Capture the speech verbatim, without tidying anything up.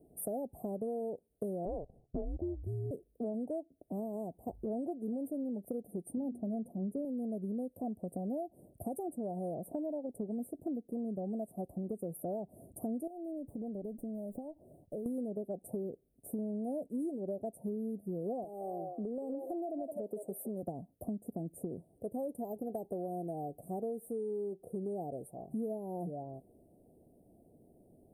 있어요. 바로예요. 원곡이 원곡 아 바, 원곡 이문세님 목소리도 좋지만 저는 정재윤님의 리메이크한 버전을 가장 좋아해요. 서늘하고 조금은 슬픈 느낌이 너무나 잘 담겨져 있어요. 정재윤님이 부른 노래 중에서 A 노래가 제일 중에 이 노래가 제일이에요. Oh. 물론 한여름에 들어도 좋습니다. 강추 강추. They're probably talking about the one uh, 가로수 그늘 아래서. Yeah. Yeah.